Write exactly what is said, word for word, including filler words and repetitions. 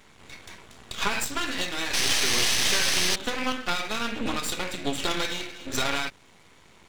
حتما عنایت داشته باشید. محترم من قبلا هم به مناسبتی گفتم ولی ضرر